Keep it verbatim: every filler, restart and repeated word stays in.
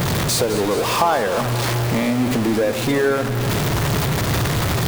set it a little higher, and you can do that here.